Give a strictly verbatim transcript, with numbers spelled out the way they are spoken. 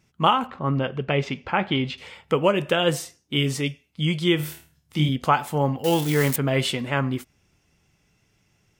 mark on the, the basic package. But what it does is it, you give the platform all your information, how many